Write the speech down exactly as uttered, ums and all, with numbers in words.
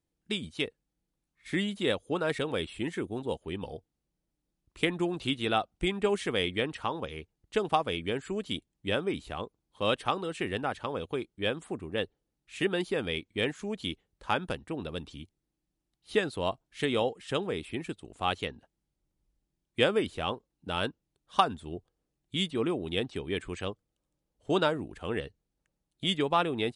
利剑，十一届湖南省委巡视工作回眸。片中提及了滨州市委原常委、政法委原书记袁卫祥和常德市人大常委会原副主任、石门县委原书记谭本仲的问题，线索是由省委巡视组发现的。袁卫祥，男，汉族，一九六五年九月出生，湖南汝城人，一九八六年